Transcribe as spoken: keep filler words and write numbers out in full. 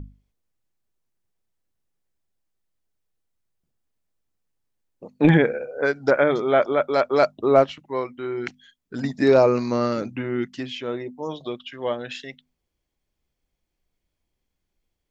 Euh, Là, là, là, là, là, tu parles de littéralement de questions-réponses. Donc, tu vois un chien qui...